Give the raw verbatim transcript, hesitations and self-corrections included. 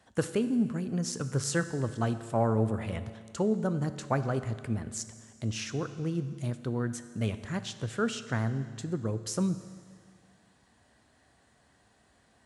The fading brightness of the circle of light far overhead told them that twilight had commenced, and shortly afterwards they attached the first strand to the rope some